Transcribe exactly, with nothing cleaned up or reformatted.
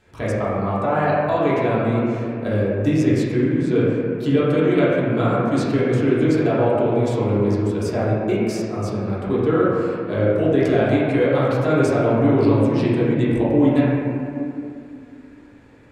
presse parlementaire a réclamé euh, des excuses qu'il a obtenues rapidement, puisque M. Leduc s'est d'abord tourné sur le réseau social X, anciennement Twitter, euh, pour déclarer qu'en quittant le Salon Bleu aujourd'hui, j'ai tenu des propos inappropriés